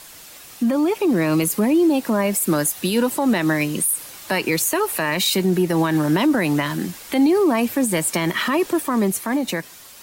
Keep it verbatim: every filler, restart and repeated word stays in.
The living room is where you make life's most beautiful memories. But your sofa shouldn't be the one remembering them. The new life-resistant, high-performance furniture